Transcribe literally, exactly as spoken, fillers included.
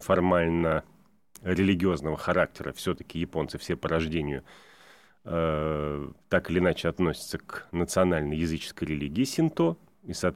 формально религиозного характера, все-таки японцы все по рождению э, так или иначе относятся к национальной языческой религии синто, и,